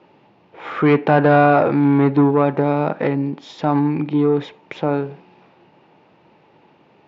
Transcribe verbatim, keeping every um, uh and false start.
fritada, medu vada, and samgyeopsal.